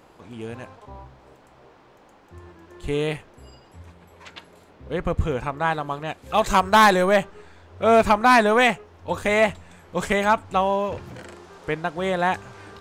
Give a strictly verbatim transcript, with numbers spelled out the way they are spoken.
อีเยอะเนี่ยโอเคเฮ้ยเผลอๆทำได้แล้วมั้งเนี่ยเราทำได้เลยเว้ยเออทำได้เลยเว้ยโอเคโอเคครับเราเป็นนักเวทแล้ว